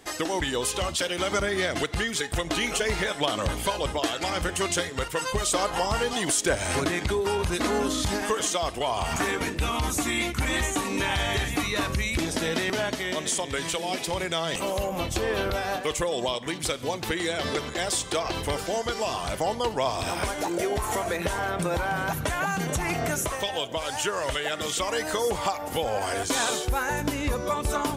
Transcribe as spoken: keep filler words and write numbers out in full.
The rodeo starts at eleven a m with music from D J Headliner, followed by live entertainment from Chris Ardois and Newstead. Chris Ardois. On Sunday, July twenty-ninth. The Troll Ride leaves at one p m with S. Dot performing live on the ride. Followed by Jeremy and the Zydeco Hot Boys.